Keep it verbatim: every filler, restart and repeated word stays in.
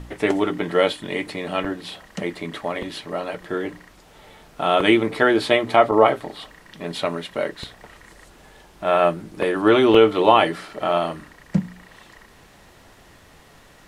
if they would have been dressed in the eighteen hundreds, eighteen twenties, around that period. Uh, they even carry the same type of rifles in some respects. Um, they really lived a life. Um,